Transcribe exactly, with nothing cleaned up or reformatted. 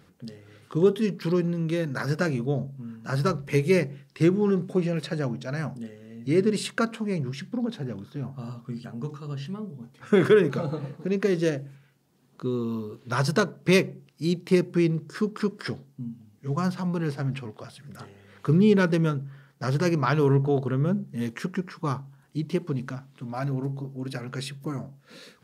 네. 그것들이 주로 있는 게 나스닥이고 음. 나스닥 백의 대부분 포지션을 차지하고 있잖아요. 네. 얘들이 시가총액 육십 퍼센트가 차지하고 있어요. 아, 그 양극화가 심한 것 같아요. 그러니까 그러니까 이제 그 나스닥 백 이티에프인 큐큐큐 음. 요거 한 삼분의 일 사면 좋을 것 같습니다. 네. 금리 인하되면 나스닥이 많이 오를 거고 그러면 예, 큐큐큐가 이티에프니까 좀 많이 오를 거, 오르지 않을까 싶고요.